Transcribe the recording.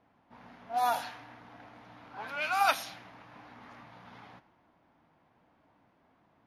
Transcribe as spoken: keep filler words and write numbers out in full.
Ah, ¡vámonos!